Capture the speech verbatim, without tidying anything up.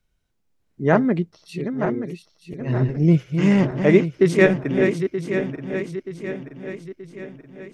يا عم جبت التيشيرت يا عم جبت التيشيرت ليه؟ جبت التيشيرت ليه؟